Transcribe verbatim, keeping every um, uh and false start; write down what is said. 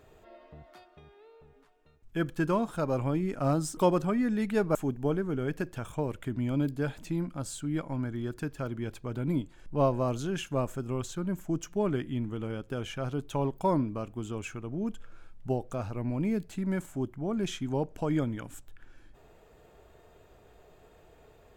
ابتدا خبرهایی از رقابت‌های لیگ و فوتبال ولایت تخار که میان ده تیم از سوی آمریت تربیت بدنی و ورزش و فدراسیون فوتبال این ولایت در شهر طالقان برگزار شده بود با قهرمانی تیم فوتبال شیوا پایان یافت.